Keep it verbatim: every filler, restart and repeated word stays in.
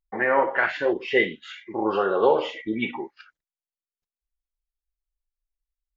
Romeo caça ocells, rosegadors i micos.